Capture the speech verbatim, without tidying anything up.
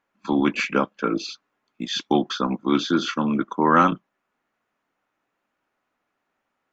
for witch doctors. He spoke some verses from the Koran.